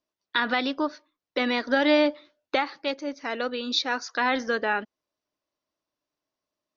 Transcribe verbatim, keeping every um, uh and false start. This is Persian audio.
اولی گفت به مقدار ده قطعه طلا به این شخص قرض دادم.